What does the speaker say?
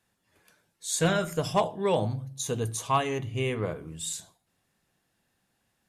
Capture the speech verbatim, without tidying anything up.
Serve the hot rum to the tired heroes.